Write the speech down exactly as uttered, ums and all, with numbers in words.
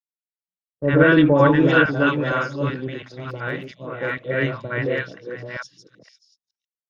Several important classes of Velasco will be explained by Poet Eric Bailes.